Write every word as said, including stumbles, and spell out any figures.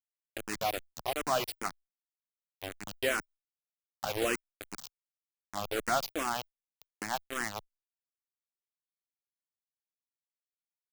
and they got a ton of ice time. And again, I like uh, their best line, Matt Graham.